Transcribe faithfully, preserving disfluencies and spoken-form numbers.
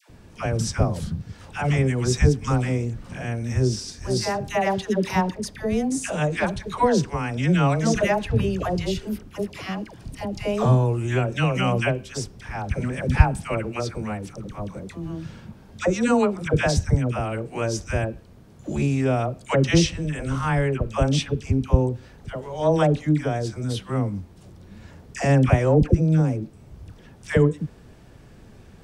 by himself. I mean, it was his money and his... his was that, that after the P A P experience? Uh, after Chorus Line, you know. No, but after we auditioned with P A P that day? Oh, yeah. No, no, that just happened. And P A P thought it wasn't right for the public. Mm-hmm. But you know what the best thing about it was that we uh, auditioned and hired a bunch of people that were all like you guys in this room. And by opening night, they were...